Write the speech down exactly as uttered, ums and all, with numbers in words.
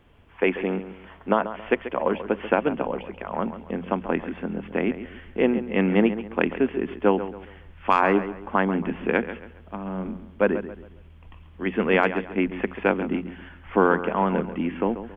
facing not six dollars but seven dollars a gallon in some places in the state. In in many places, it's still five, climbing to six. Um, but it, recently, I just paid six seventy for a gallon of diesel.